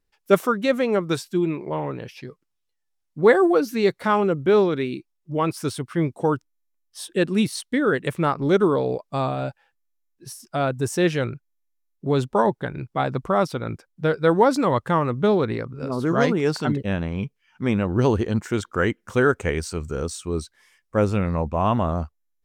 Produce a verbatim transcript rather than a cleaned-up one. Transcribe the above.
The forgiving of the student loan issue. Where was the accountability once the Supreme Court, at least spirit, if not literal, uh, uh, decision was broken by the president? There, there was no accountability of this. No, there right? really isn't I mean, any. I mean, a really interest, great, clear case of this was President Obama